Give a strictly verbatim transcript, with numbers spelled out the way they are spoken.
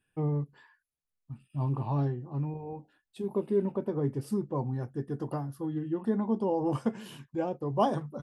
うん、なんか、はい。あの、中華系の方がいて、スーパーもやっててとか、そういう余計なことをで、あとバイ、